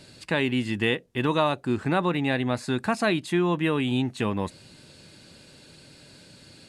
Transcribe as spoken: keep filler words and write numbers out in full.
歯科医理事で江戸川区船堀にあります葛西中央病院院長の